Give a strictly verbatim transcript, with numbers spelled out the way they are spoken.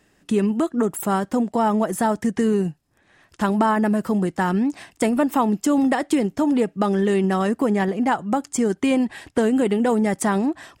kiếm bước đột phá thông qua ngoại giao thứ tư. Tháng ba năm hai không một tám, Chánh Văn phòng Chung đã chuyển thông điệp bằng lời nói của nhà lãnh đạo Bắc Triều Tiên tới người đứng đầu Nhà Trắng,